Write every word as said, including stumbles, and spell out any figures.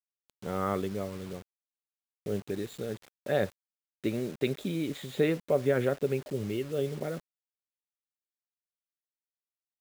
Ah, legal, legal. Pô, interessante. É, tem, tem que. Se você é pra viajar também com medo, aí não vale a